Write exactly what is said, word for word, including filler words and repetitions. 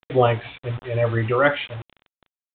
wavelengths in, in every direction.